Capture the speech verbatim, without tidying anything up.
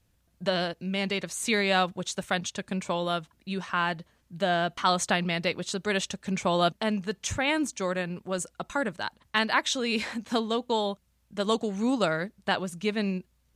the Mandate of Syria, which the French took control of. You had the Palestine Mandate, which the British took control of. And the Transjordan was a part of that. And actually, the local the local ruler that was given